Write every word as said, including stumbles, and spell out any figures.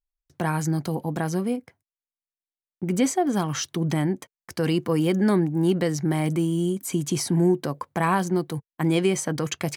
S prázdnotou obrazoviek? Kde sa vzal študent, ktorý po jednom dni bez médií cíti smútok, prázdnotu a nevie sa dočkať